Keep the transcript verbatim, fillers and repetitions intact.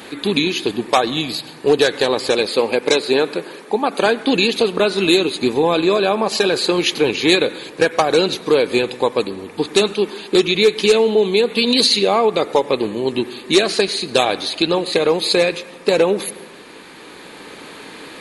turistas do país onde aquela seleção representa, como atrai turistas brasileiros que vão ali olhar uma seleção estrangeira preparando-se para o evento Copa do Mundo. Portanto, eu diria que é um momento inicial da Copa do Mundo e essas cidades que não serão sede terão